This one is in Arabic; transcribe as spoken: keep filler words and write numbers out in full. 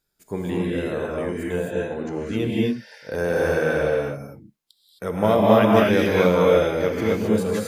كم لي ضيوفنا موجودين. ما ما عندي غير